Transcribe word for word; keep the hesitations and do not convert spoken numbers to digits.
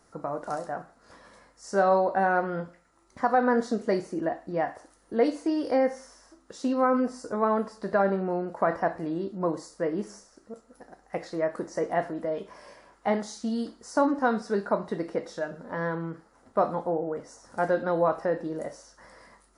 about either. So, um, have I mentioned Lacey yet? Lacey is, she runs around the dining room quite happily most days. Actually, I could say every day. And she sometimes will come to the kitchen, um, but not always. I don't know what her deal is.